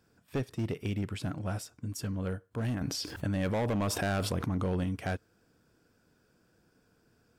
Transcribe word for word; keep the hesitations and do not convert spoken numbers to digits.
fifty to eighty percent less than similar brands. And they have all the must-haves like Mongolian cat